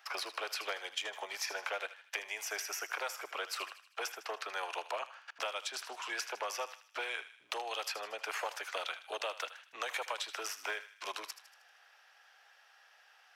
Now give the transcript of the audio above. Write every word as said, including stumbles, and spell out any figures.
scăzut prețul la energie în condițiile în care tendința este să crească prețul peste tot în Europa, dar acest lucru este bazat pe două raționamente foarte clare. Odată, noi capacități de producție